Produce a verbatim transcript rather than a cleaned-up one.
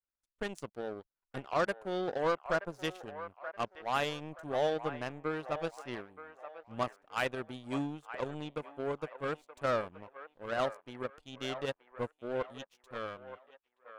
principle, an article or preposition applying to all the members of a series must either be used only before the first term or else be repeated before each term.